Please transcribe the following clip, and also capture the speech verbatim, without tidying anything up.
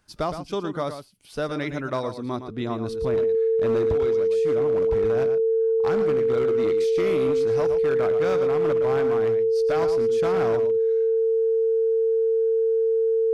Spouse and children cost seven, eight hundred dollars a month to be on this plan, and the employee's like, shoot, I don't want to pay that. I'm going to go to the exchange, the healthcare dot gov, and I'm going to buy my spouse and child